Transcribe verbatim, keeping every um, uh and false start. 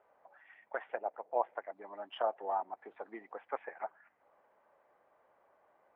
Questa è la proposta che abbiamo lanciato a Matteo Salvini questa sera.